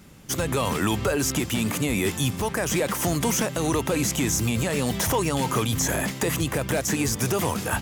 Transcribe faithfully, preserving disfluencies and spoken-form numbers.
Lubelskie pięknieje i pokaż, jak fundusze europejskie zmieniają Twoją okolicę. Technika pracy jest dowolna.